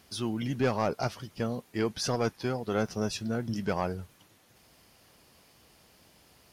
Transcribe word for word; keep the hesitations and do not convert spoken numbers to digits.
réseau libéral africain et observateur de l'Internationale libérale.